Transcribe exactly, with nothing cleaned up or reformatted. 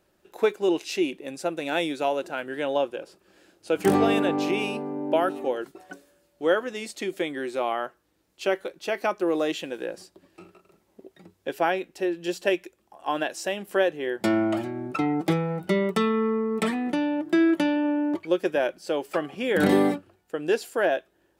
quick little cheat and something I use all the time. You're going to love this. So if you're playing a G bar chord, wherever these two fingers are, check check out the relation of this. If I t just take on that same fret here, look at that. So from here, from this fret,